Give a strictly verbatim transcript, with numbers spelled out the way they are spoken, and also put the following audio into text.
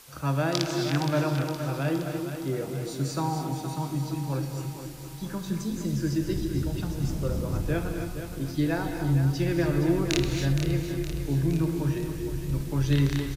travail, met en valeur notre travail et on se sent, on se sent utile pour la société. Key Consulting, c'est une société qui fait confiance à ses collaborateurs et qui est là pour nous tirer vers le haut et nous amener au bout de nos projets. Nos projets